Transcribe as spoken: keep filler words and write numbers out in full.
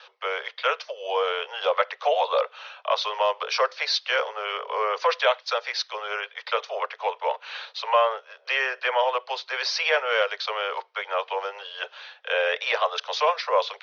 ytterligare två nya vertikaler. Alltså man har kört fiske och nu först jakt, sen fiske och nu är det ytterligare två vertikaler på gång. Så man, det, det man håller på, det vi ser nu är liksom uppbyggnad av en ny eh, e-handelskoncern tror jag, som